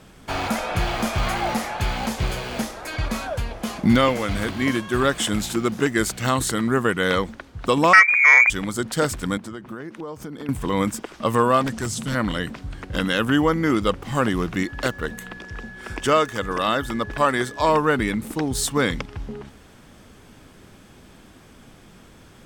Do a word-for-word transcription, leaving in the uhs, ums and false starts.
No one had needed directions to the biggest house in Riverdale. The lot was a testament to the great wealth and influence of Veronica's family, and everyone knew the party would be epic. Jug had arrived, and the party is already in full swing.